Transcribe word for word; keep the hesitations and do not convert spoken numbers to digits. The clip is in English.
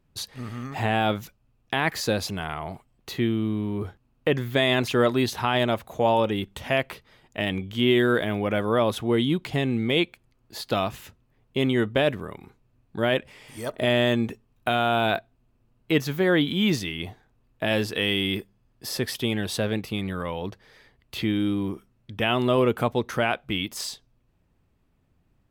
mm-hmm. have access now to advanced or at least high enough quality tech and gear and whatever else where you can make stuff in your bedroom, right? Yep. And uh, it's very easy as a sixteen or seventeen year old to download a couple trap beats,